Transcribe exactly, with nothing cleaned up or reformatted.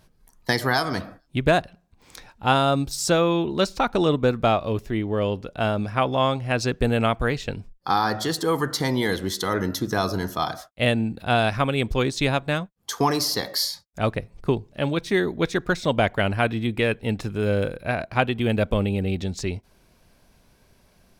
Thanks for having me. You bet. Um, so let's talk a little bit about O three World. Um, how long has it been in operation? Uh, just over ten years. We started in two thousand five. And uh, how many employees do you have now? twenty-six. Okay, cool. And what's your what's your personal background? How did you get into the? Uh, how did you end up owning an agency?